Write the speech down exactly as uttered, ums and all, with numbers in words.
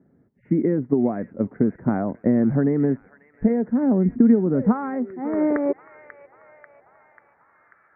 She is the wife of Chris Kyle, and her name is Paya Kyle in studio with us. Hi! Hey!